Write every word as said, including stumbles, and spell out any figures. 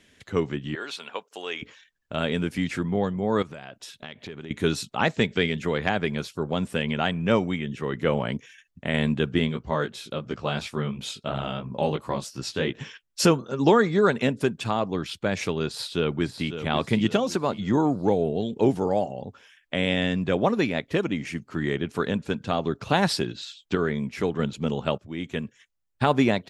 COVID years, and hopefully uh, in the future, more and more of that activity, because I think they enjoy having us for one thing, and I know we enjoy going and uh, being a part of the classrooms um, all across the state. So, Lori, you're an infant toddler specialist uh, with Decal. Uh, with, Can you tell uh, us about your role overall and uh, one of the activities you've created for infant toddler classes during Children's Mental Health Week, and how the activity